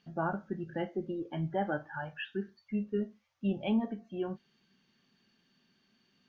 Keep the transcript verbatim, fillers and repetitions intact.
war für die Presse die Endeavour-Type-Schrifttype, die in enger Beziehung